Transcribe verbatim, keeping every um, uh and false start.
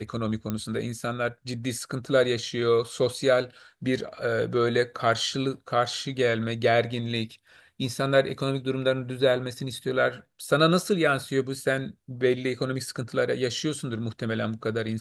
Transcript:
ekonomi konusunda. İnsanlar ciddi sıkıntılar yaşıyor. Sosyal bir e, böyle karşılık karşı gelme, gerginlik. İnsanlar ekonomik durumlarının düzelmesini istiyorlar. Sana nasıl yansıyor bu? Sen belli ekonomik sıkıntılar yaşıyorsundur muhtemelen bu kadar